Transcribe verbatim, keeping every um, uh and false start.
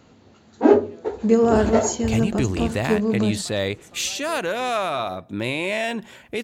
Белоруссия Can you believe that? And you say, shut up, man. It's